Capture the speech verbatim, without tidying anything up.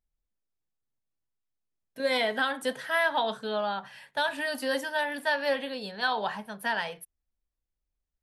对，当时觉得太好喝了，当时就觉得就算是再为了这个饮料，我还想再来一次。